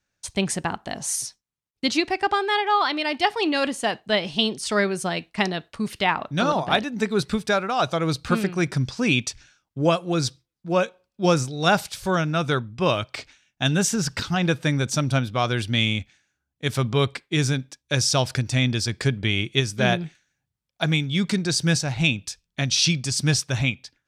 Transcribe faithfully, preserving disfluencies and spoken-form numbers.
thinks about this. Did you pick up on that at all? I mean, I definitely noticed that the Haint story was like kind of poofed out. No, I didn't think it was poofed out at all. I thought it was perfectly mm. complete. What was what was left for another book, and this is kind of thing that sometimes bothers me if a book isn't as self-contained as it could be, is that, mm. I mean, you can dismiss a Haint, and she dismissed the Haint.